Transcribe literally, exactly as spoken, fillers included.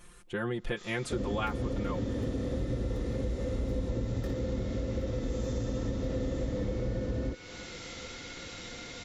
Jeremy Pitt answered the laugh with a no.